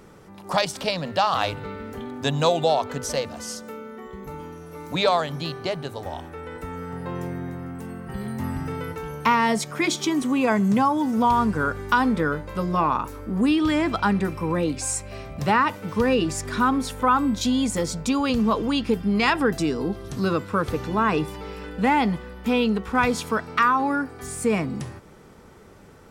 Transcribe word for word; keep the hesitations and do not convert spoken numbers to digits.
Christ came and died, then no law could save us. We are indeed dead to the law. As Christians, we are no longer under the law. We live under grace. That grace comes from Jesus doing what we could never do, live a perfect life, then paying the price for our sin.